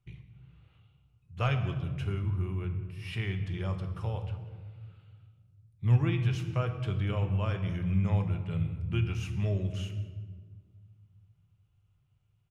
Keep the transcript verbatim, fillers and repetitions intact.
They were the two who had shared the other cot. Marita spoke to the old lady, who nodded and lit a small